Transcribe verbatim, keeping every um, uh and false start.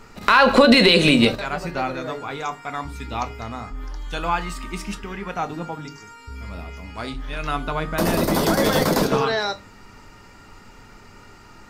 आप खुद ही देख लीजिए। सिद्धार्थ था भाई, आपका नाम सिद्धार्थ था ना। चलो आज इसकी इसकी स्टोरी बता दूंगा पब्लिक को। मैं बताता हूँ भाई, मेरा नाम था भाई पहले